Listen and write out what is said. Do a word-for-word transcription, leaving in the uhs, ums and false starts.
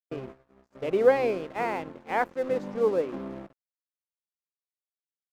Steady Rain, and After Miss Julie.